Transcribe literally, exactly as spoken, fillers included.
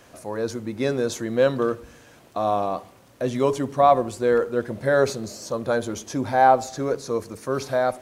For as we begin this, remember, uh, as you go through Proverbs, there, there are comparisons. Sometimes there's two halves to it. So if the first half